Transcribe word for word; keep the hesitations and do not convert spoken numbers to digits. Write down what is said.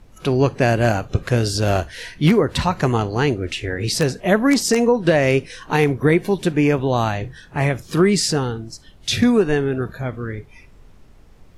to look that up because uh, you are talking my language here. He says, every single day I am grateful to be alive. I have three sons, two of them in recovery.